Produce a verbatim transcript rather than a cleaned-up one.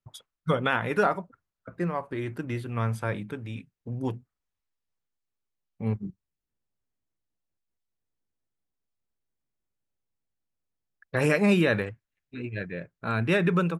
Nah, itu aku dapetin waktu itu di nuansa itu di Ubud. Hmm. Kayaknya iya deh. Iya deh. Ah, dia dia bentuk